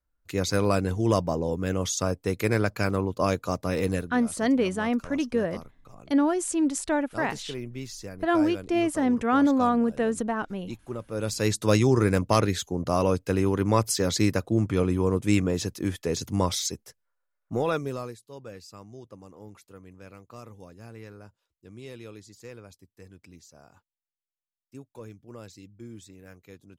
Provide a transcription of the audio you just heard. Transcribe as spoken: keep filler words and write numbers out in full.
ja sellainen hulabalo menossa, ettei kenelläkään ollut aikaa tai energiaa. On Sundays I am pretty good and always seem to start afresh. But on weekdays I am drawn along with those about me. Ikkunapöydässä istuva juurinen pariskunta aloitteli juuri matsia siitä, kumpi oli juonut viimeiset yhteiset massit. Molemmilla oli stobeissaan muutaman Ångströmin verran karhua jäljellä, ja mieli olisi selvästi tehnyt lisää. Tiukkoihin punaisiin byysiin änkeytynyt